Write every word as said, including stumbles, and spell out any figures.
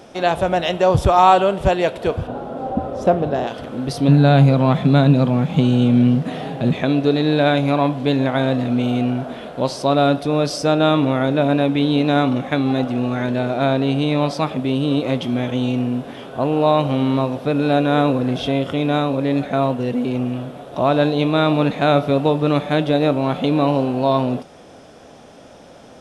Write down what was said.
فمن عنده سؤال فليكتب. سم الله يا أخي. بسم الله الرحمن الرحيم. الحمد لله رب العالمين، والصلاة والسلام على نبينا محمد وعلى آله وصحبه أجمعين. اللهم اغفر لنا ولشيخنا وللحاضرين. قال الإمام الحافظ ابن حجر رحمه الله